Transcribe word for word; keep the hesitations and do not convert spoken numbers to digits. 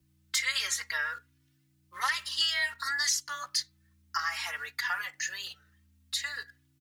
Two years ago, right here on the spot, I had a recurrent dream, too.